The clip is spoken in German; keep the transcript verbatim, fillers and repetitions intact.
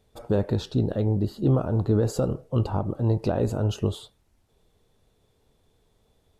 Kraftwerke stehen eigentlich immer an Gewässern und haben einen Gleisanschluss.